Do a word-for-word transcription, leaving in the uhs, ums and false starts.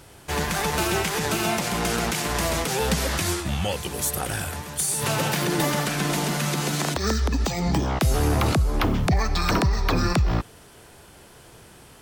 Módulo Startups.